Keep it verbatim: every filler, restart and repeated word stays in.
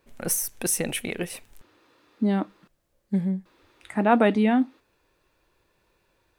ist ein bisschen schwierig. Ja. Mhm. Kada, bei dir?